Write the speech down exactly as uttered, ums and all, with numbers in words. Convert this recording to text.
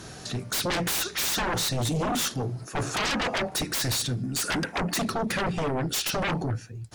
Makes such sources useful for fiber optic systems and optical coherence tomography.